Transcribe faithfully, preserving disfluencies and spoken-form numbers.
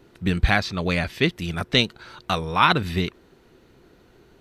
been passing away at fifty. And I think a lot of it